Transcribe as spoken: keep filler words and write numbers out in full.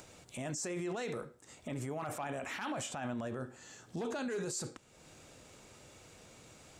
and save you labor. And if you want to find out how much time and labor, look under the support